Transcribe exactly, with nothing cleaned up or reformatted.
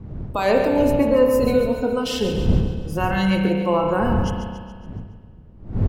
Поэтому избегают серьезных отношений, заранее предполагая,